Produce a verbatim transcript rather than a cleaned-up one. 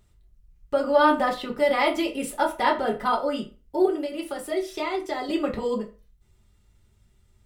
भगवान दा शुकर ऐ जे इस हफ्तै बरखा होई। हून मेरी फसल शैल चाल्ली मठोग।